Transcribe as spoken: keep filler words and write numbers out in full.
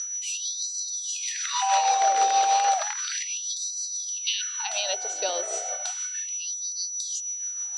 I mean, it just feels